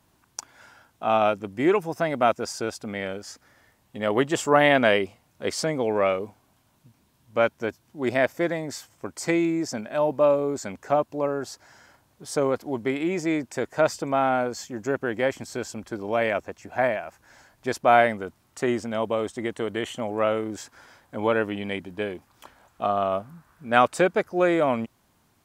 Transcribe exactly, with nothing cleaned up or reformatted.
Uh, the beautiful thing about this system is, you know, we just ran a, a single row, but the, we have fittings for T's and elbows and couplers, so it would be easy to customize your drip irrigation system to the layout that you have, just buying the T's and elbows to get to additional rows and whatever you need to do. Uh, now typically on